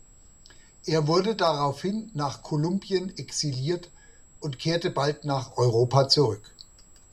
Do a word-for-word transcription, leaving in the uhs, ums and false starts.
Er wurde daraufhin nach Kolumbien exiliert und kehrte bald nach Europa zurück.